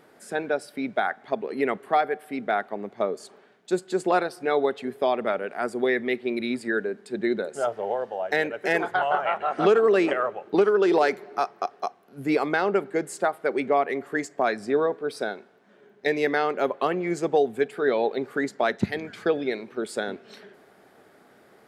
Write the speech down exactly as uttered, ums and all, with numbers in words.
send us feedback, public, you know, private feedback on the post. Just, just let us know what you thought about it as a way of making it easier to, to do this. That was a horrible idea. And, I think and it was mine. Literally, terrible. literally, like uh, uh, uh, the amount of good stuff that we got increased by zero percent, and the amount of unusable vitriol increased by ten trillion percent.